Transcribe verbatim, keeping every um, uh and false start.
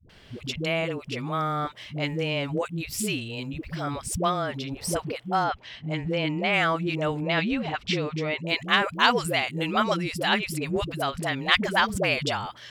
with your dad or with your mom, and then what you see, and you become a sponge and you soak it up, and then now, you know, now you have children, and I, I was that, and my mother used to, I used to get whoopings all the time, not because I was bad, y'all,